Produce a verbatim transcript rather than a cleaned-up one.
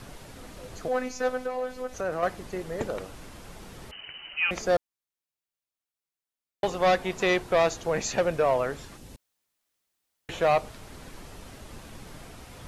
Twenty-seven dollars. What's that hockey tape made out of? Twenty-seven. Rolls of hockey tape cost twenty-seven dollars. Shop.